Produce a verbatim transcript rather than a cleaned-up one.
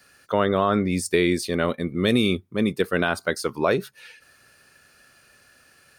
going on these days, you know, in many, many different aspects of life.